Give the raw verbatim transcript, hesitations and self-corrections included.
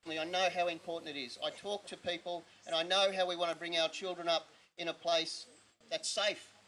I know how important it is. I talk to people and I know how we want to bring our children up in a place that's safe